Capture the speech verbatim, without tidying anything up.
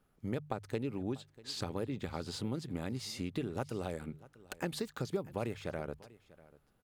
مےٚ پتہٕ کنۍ روٗزۍ سوٲرۍ جہازس منٛز میانہِ سیٹہِ لتہٕ لایان تہٕ امہ سۭتۍ کھژ مےٚ واریاہ شرارت۔